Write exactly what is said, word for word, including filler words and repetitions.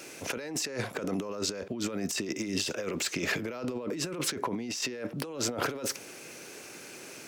konferencije, kad nam dolaze uzvanici iz europskih gradova, iz Europske komisije, dolaze na hrvatski